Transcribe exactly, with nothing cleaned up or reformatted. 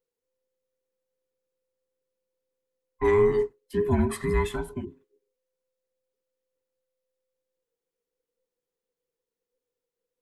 Die Wohnungsgesellschaften.